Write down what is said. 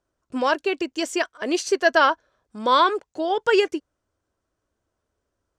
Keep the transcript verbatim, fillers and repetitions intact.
Market इत्यस्य अनिश्चितता मां कोपयति।